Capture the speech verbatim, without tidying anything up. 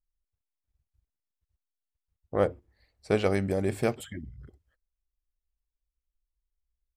Ouais, ça j'arrive bien à les faire parce que